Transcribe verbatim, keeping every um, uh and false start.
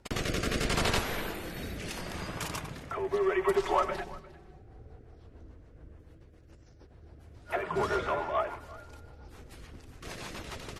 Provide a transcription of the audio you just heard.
Cobra ready for deployment. Headquarters online.